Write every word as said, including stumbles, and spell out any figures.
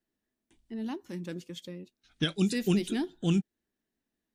eine Lampe hinter mich gestellt. Ja, und, und, nicht, ne? und